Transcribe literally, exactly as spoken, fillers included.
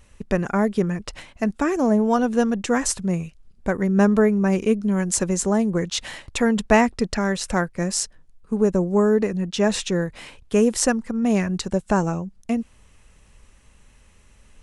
an argument, and finally one of them addressed me, but remembering my ignorance of his language, turned back to Tarstarchus, who with a word and a gesture gave some command to the fellow, and